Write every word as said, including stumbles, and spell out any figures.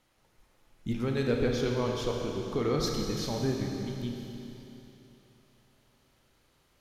Il venait d'apercevoir une sorte de colosse qui descendait d'une mini.